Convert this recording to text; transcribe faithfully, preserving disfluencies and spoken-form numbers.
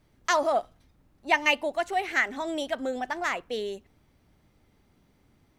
เอาเหอะยังไงกูก็ช่วยหารห้องนี้กับมึงมาตั้งหลายปี